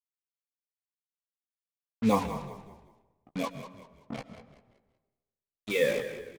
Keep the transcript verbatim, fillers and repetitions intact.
No. No. Yeah.